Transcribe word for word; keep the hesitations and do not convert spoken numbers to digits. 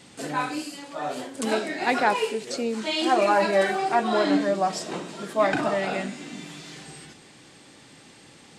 I got fifteen. I had a lot of hair. I had more than her last week before I cut it again.